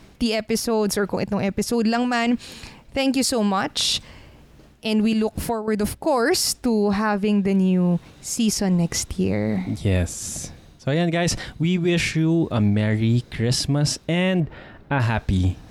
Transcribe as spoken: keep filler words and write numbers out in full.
the episodes or kung itong episode lang man. Thank you so much. And we look forward, of course, to having the new season next year. Yes. So ayan guys, we wish you a Merry Christmas and a Happy